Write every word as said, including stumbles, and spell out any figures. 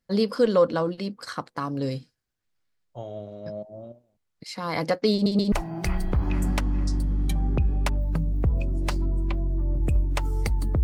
รีบขึ้นรถแล้วรีบขับตามเลยอ๋อใช่อาจจะตีนิด